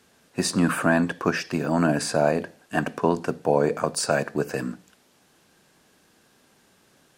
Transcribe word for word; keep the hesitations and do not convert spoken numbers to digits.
His new friend pushed the owner aside and pulled the boy outside with him.